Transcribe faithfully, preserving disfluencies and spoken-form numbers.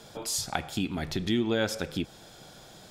I keep my to-do list. I keep